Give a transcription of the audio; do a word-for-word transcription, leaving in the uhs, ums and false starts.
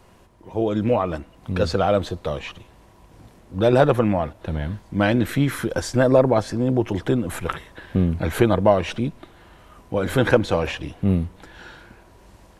هو المعلن كاس العالم ستة وعشرين، ده الهدف المعلن. تمام. مع ان في في اثناء الاربع سنين بطولتين افريقيا، ألفين وأربعة وعشرين وألفين وخمسة وعشرين. مم.